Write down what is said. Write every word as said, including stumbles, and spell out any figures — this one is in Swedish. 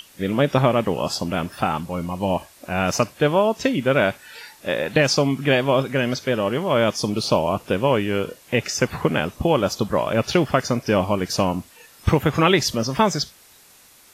vill man inte höra då som den fanboy man var. Eh, så att det var tidigare. Eh, det som grej, var, grejen med spelradio var ju att, som du sa, att det var ju exceptionellt påläst och bra. Jag tror faktiskt inte jag har liksom professionalismen som fanns i